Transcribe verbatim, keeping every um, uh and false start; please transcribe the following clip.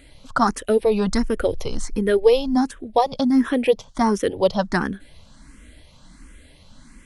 got over your difficulties in a way not one in a hundred thousand would have done.